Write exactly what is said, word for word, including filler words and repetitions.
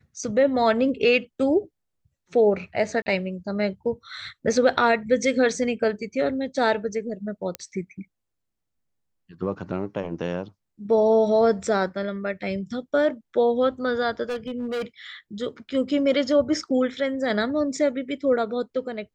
सुबह morning eight to four ऐसा timing था मेरे को। मैं सुबह आठ बजे घर से निकलती थी और मैं चार बजे घर में पहुंचती थी। ये तो बड़ा खतरनाक टाइम था यार। बहुत ज्यादा लंबा टाइम था, पर बहुत मजा आता था कि मेरे जो क्योंकि मेरे जो अभी स्कूल फ्रेंड्स है ना, मैं उनसे अभी भी थोड़ा बहुत तो कनेक्ट